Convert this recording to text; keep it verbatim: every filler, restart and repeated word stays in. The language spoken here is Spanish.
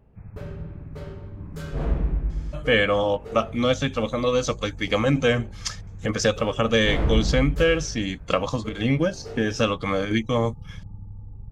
Pero no estoy trabajando de eso prácticamente. Empecé a trabajar de call centers y trabajos bilingües, que es a lo que me dedico.